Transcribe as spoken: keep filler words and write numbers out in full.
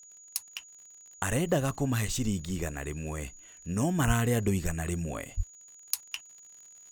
Arendaga kũmahe ciringi igana rĩmwe, no mararĩ andũ igana rĩmwe.